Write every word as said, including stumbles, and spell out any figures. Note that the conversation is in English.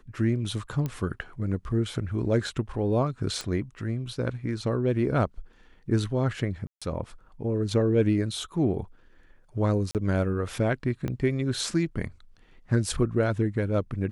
dreams of comfort when a person who likes to prolong his sleep dreams that he's already up, is washing himself, or is already in school, while as a matter of fact he continues sleeping, hence would rather get up in a